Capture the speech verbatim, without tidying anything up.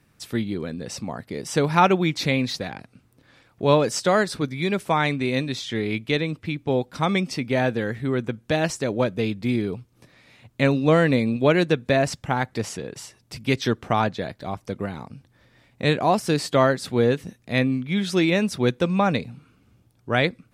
for you in this market. So how do we change that? Well, it starts with unifying the industry, getting people coming together who are the best at what they do, and learning what are the best practices to get your project off the ground. And it also starts with, and usually ends with, the money, right?